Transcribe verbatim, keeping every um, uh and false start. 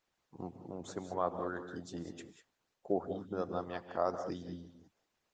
um, um simulador aqui de, de corrida na minha casa e